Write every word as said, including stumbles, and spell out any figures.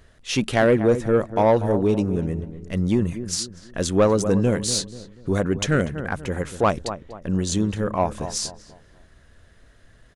She carried with her all her waiting women and eunuchs, as well as the nurse, who had returned after her flight and resumed her office.